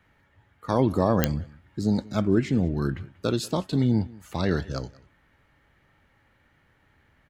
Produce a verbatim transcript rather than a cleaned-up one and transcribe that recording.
Carlgarin is an Aboriginal word that is thought to mean fire hill.